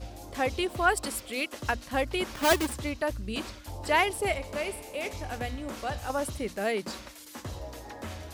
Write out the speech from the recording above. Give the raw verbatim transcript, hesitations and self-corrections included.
Thirty first street आ thirty third स्ट्रीटक बीच चारि सए एकैस एट्थ एवेन्यू पर अवस्थित अछि।